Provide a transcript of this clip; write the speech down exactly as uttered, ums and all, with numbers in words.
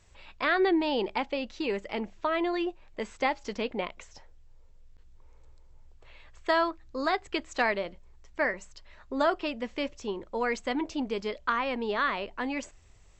and the main F A Qs, and finally, the steps to take next. So, let's get started. First, locate the fifteen or seventeen digit I M E I on your